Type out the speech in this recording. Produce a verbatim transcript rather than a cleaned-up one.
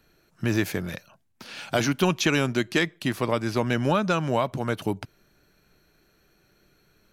mais éphémère. Ajoutons Tyrion de Cake qu'il faudra désormais moins d'un mois pour mettre au point.